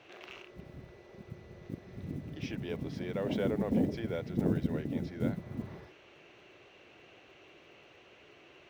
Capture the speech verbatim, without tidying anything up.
You should be able to see it. I wish I don't know if you can see that. There's no reason why you can't see that.